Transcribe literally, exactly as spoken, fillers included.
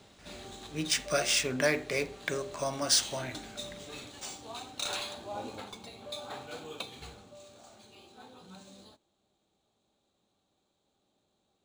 Which bus should I take to Commerce Point?